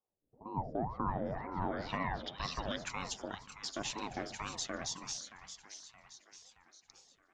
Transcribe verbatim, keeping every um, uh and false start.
Transferring special event services.